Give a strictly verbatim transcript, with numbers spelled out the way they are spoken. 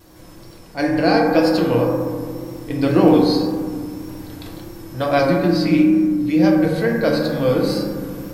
I'll drag customer in the rows. Now as you can see, we have different customers